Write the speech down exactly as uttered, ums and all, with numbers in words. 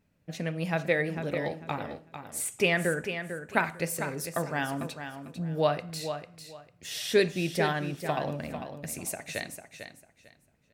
and we have very have little very, um, um, standard, standard practices, practices around, around what, what should be should done, be done following, following a C-section. A C-section.